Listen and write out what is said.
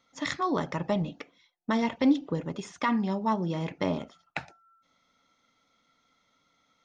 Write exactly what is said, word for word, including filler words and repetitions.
Technoleg arbennig, mae arbenigwyr wedi sganio waliau'r bedd.